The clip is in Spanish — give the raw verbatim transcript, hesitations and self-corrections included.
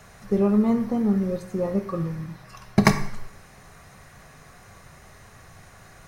Posteriormente en la Universidad de Columbia.